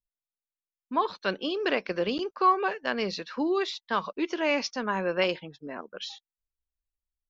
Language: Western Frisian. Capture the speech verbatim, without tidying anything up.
Mocht in ynbrekker deryn komme, dan is it hûs noch útrêste mei bewegingsmelders.